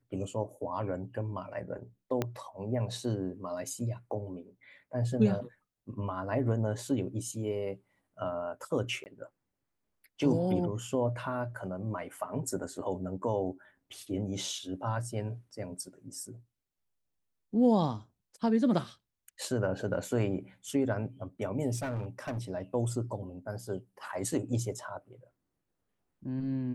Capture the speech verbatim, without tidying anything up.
比如说华人跟马来人都同样是马来西亚公民，但是呢，马来人呢是有一些呃特权的，就比如说他可能买房子的时候能够便宜十巴仙这样子的意思。哇，差别这么大！是的，是的，所以虽然、呃、表面上看起来都是公民，但是还是有一些差别的。嗯，